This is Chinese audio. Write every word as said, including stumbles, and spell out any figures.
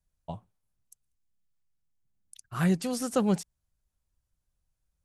哦，哎呀，就是这么